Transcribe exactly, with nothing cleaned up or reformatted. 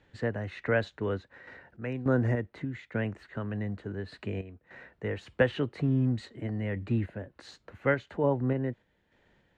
that I stressed was Mainland had two strengths coming into this game: their special teams and their defense. The first twelve minutes,